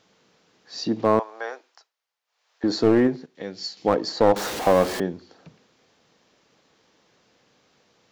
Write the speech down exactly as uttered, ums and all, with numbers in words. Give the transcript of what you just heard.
Sebamed, Eucerin and White Soft Paraffin